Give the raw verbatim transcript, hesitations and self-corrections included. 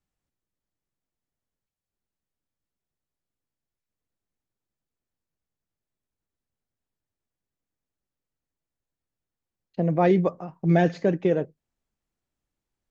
चन vibe match करके रख।